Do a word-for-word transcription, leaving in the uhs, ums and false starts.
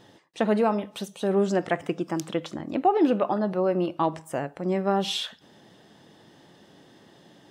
Przechodziłam przez przeróżne praktyki tantryczne. Nie powiem, żeby one były mi obce, ponieważ